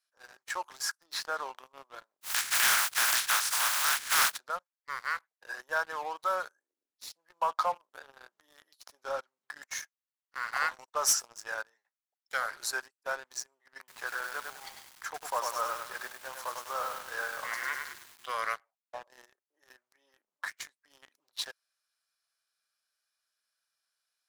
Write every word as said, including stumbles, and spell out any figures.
e, çok riskli işler olduğunu ben düşünüyorum kendi şahsım adına şu açıdan. Hı hı. E, yani orada şimdi bir makam, e, bir iktidar, güç konumundasınız yani. Evet. Özellikle hani bizim gibi ülkelerde bu çok fazla, gereğinden fazla veya doğru. Yani e, bir küçük bir ilçe